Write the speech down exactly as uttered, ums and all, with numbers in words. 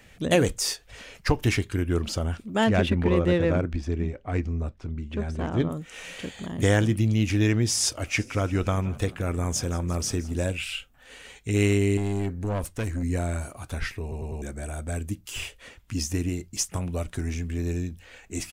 Evet. Çok teşekkür ediyorum sana. Ben Geldin teşekkür buralara ederim. kadar bizleri aydınlattın, bilgilendirdin. Çok sağ olun. Çok Değerli dinleyicilerimiz, Açık Radyo'dan tekrardan selamlar, sevgiler. Ee, bu hafta Hülya Ataşlıoğlu ile beraberdik. Bizleri İstanbul Arkeoloji Müzelerinin eski